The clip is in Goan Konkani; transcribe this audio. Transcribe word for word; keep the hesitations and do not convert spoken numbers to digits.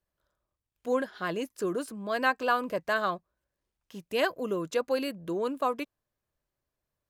पूण हालीं चडूच मनाक लावन घेतां हांव. कितेंय उलोवचे पयलीं दोन फावटीं